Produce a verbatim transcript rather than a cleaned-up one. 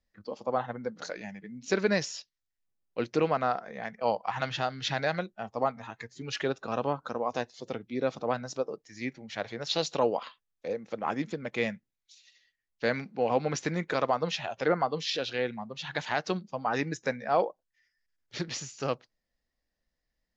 تقف طبعا احنا بنبقى يعني بنسيرف ناس. قلت لهم انا يعني اه احنا مش هن- مش هنعمل. آه، طبعا كانت في مشكله كهرباء، كهرباء قطعت فتره كبيره، فطبعا الناس بدات تزيد ومش عارف ايه، الناس مش عايزه تروح، فاهم؟ فقاعدين في المكان، فاهم؟ وهم مستنيين الكهرباء، ما عندهمش تقريبا، ما عندهمش اشغال، ما عندهمش حاجه في حياتهم، فهم قاعدين مستني او بالظبط.